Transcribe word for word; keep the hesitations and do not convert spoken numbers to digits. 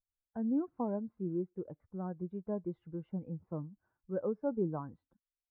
A new forum series to explore digital distribution in film will also be launched.